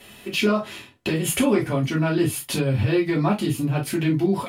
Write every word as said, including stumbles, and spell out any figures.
Der Historiker und Journalist Helge Mathiesen hat zu dem Buch